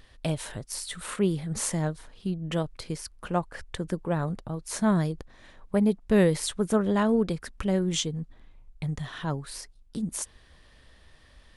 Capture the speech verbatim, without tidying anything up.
efforts to free himself, he dropped his clock to the ground outside, when it burst with a loud explosion, and the house instantly.